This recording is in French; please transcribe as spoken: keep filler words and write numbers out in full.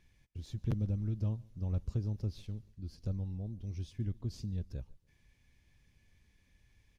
Je supplée Madame Le Dain dans la présentation de cet amendement dont je suis le cosignataire.